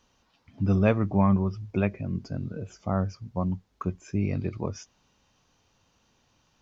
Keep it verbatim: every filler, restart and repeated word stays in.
The level ground was blackened as far as one could see, and it was